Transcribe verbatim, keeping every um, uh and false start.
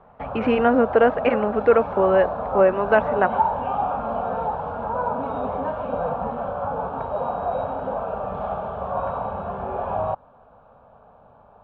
Y si nosotros en un futuro pode, podemos dársela.